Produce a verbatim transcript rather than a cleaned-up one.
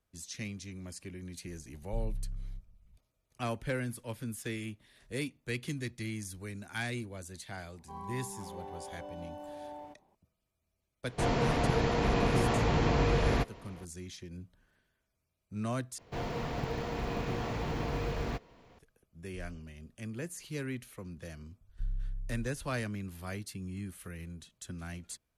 is changing, masculinity has evolved. Our parents often say, hey, back in the days when I was a child, this is what was happening. But to have the conversation, not the young men. And let's hear it from them. And that's why I'm inviting you, friend, tonight